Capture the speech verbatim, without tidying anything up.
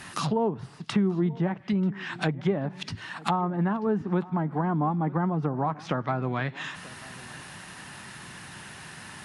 close to rejecting a gift, um, and that was with my grandma. My grandma's a rock star, by the way.